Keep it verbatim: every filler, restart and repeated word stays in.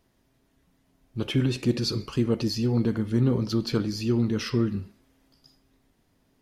Natürlich geht es um Privatisierung der Gewinne und Sozialisierung der Schulden.